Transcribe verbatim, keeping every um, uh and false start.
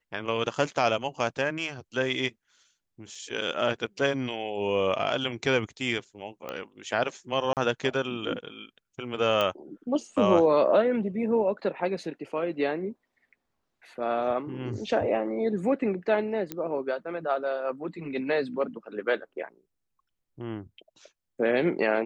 يعني لو دخلت على موقع تاني هتلاقي ايه، مش آه، هتلاقي انه اقل من كده بكتير في موقع. مش عارف مرة واحدة كده ال- الفيلم ده بص، بقى. هو اي ام دي بي هو اكتر حاجه سيرتيفايد يعني. مم. فمش ع- يعني الفوتنج بتاع الناس بقى، هو بيعتمد على فوتنج الناس برضو، خلي بالك يعني. مم. فاهم يعني.